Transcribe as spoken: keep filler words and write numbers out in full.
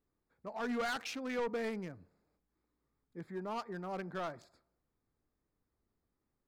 Now, are you actually obeying Him? If you're not, you're not in Christ.